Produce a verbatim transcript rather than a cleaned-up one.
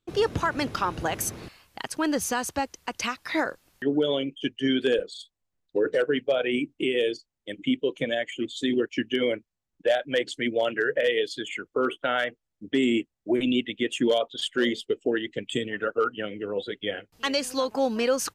the apartment complex. That's when the suspect attacked her. You're willing to do this where everybody is and people can actually see what you're doing. That makes me wonder, A, is this your first time? B, we need to get you off the streets before you continue to hurt young girls again. And this local middle school